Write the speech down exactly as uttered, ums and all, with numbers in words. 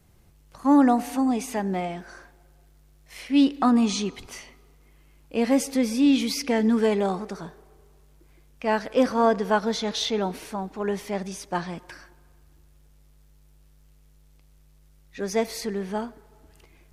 Prends l'enfant et sa mère, fuis en Égypte, et reste-y jusqu'à nouvel ordre, car Hérode va rechercher l'enfant pour le faire disparaître. » Joseph se leva,